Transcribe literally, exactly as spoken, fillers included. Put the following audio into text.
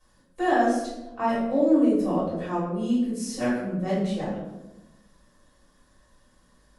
First, I only thought of how we could circumvent you.